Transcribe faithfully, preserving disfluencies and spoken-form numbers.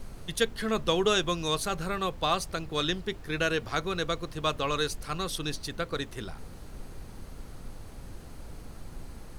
विचक्षण दौड़ एवं असाधारण पास तांको ओलंपिक क्रीडा रे भाग नेबाकु थिबा दलरे स्थान सुनिश्चित करिथिला।